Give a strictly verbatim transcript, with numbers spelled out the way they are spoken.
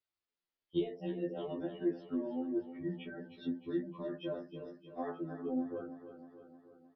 He attended elementary school with future Supreme Court Justice Arthur Goldberg.